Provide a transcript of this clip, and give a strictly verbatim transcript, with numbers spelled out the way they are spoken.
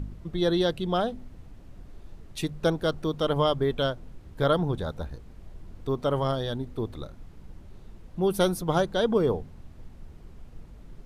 पियरिया की माए, छित्तन का तोतरवा बेटा गरम हो जाता है। तोतरवा यानी तोतला। मुँह संस भाई कै बोयो?